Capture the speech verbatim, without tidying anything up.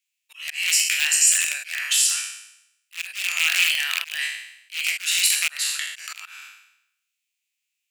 Kulje helsinkiläisessä yökerhossa. Yökerhoa ei enää ole, eikä kyseistä parisuudettakaan.